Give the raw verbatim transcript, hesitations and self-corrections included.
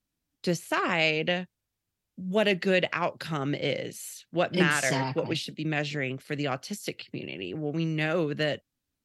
decide what a good outcome is, what matters, exactly. what we should be measuring for the autistic community. Well, we know that